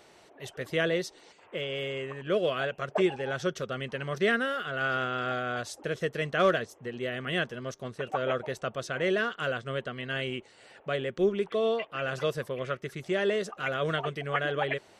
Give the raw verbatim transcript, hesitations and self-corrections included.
especiales. Eh, luego, a partir de las ocho también tenemos Diana. A las trece treinta horas del día de mañana tenemos concierto de la Orquesta Pasarela. A las nueve también hay baile público. A las doce fuegos artificiales. A la una continuará el baile